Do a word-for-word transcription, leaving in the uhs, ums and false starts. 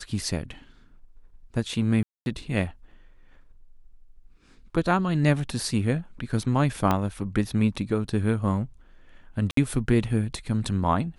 he said, that she may sit here. But am I never to see her, because my father forbids me to go to her home, and you forbid her to come to mine?